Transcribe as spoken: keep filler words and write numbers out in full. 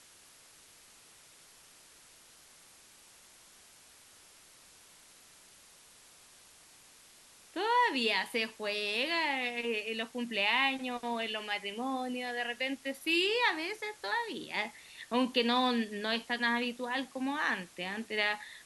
Todavía se juega eh, en los cumpleaños, en los matrimonios, de repente sí, a veces todavía, aunque no, no es tan habitual como antes. Antes era